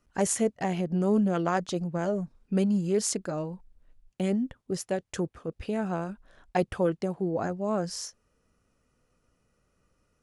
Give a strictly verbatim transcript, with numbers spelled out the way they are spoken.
I said I had known her lodging well many years ago, and with that to prepare her, I told her who I was.